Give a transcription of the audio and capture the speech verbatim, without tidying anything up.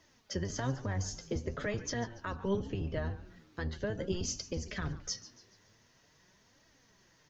To the southwest is the crater Abulfeda, and further east is Kant.